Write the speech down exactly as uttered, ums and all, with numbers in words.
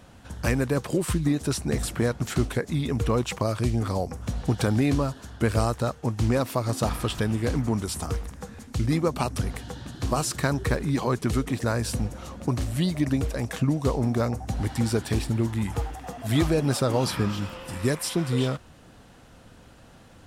Einer der profiliertesten Experten für K I im deutschsprachigen Raum. Unternehmer, Berater und mehrfacher Sachverständiger im Bundestag. Lieber Patrick, was kann K I heute wirklich leisten und wie gelingt ein kluger Umgang mit dieser Technologie? Wir werden es herausfinden, jetzt und hier